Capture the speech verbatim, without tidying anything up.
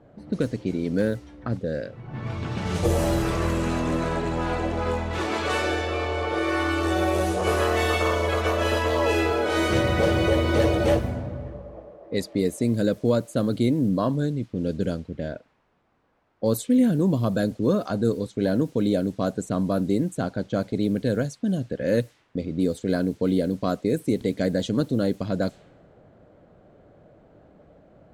ස්තුගත කිරීම අද. S P S Sinhala පුවත් සමගින් මම නිපුණ දුරංකුඩ. ඕස්ට්‍රේලියානු මහ බැංකුව අද ඕස්ට්‍රේලියානු පොලි අනුපාත සම්බන්ධයෙන් සාකච්ඡා කිරීමට රැස්වන අතර මෙහිදී ඕස්ට්‍රේලියානු පොලි අනුපාතය සියයට එකයි දශම තුනයි පහ දක්වා